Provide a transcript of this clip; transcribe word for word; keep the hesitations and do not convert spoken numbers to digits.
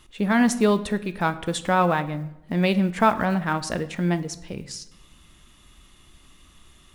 She harnessed the old turkey cock to a straw wagon and made him trot round the house at a tremendous pace.